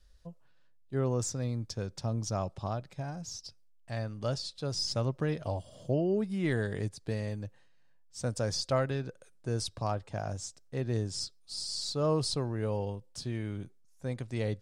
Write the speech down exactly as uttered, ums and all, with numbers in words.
You're listening to Tongues Out Podcast, and let's just celebrate a whole year it's been since I started this podcast. It is so surreal to think of the idea